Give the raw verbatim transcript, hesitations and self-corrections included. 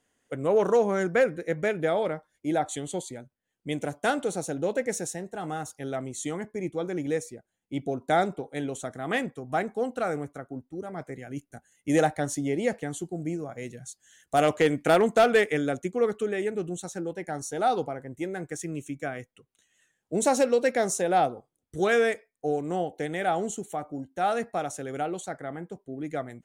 El nuevo rojo es verde, es verde ahora, y la acción social. Mientras tanto, el sacerdote que se centra más en la misión espiritual de la iglesia y por tanto en los sacramentos va en contra de nuestra cultura materialista y de las cancillerías que han sucumbido a ellas. Para los que entraron tarde, el artículo que estoy leyendo es de un sacerdote cancelado para que entiendan qué significa esto. Un sacerdote cancelado puede o no tener aún sus facultades para celebrar los sacramentos públicamente.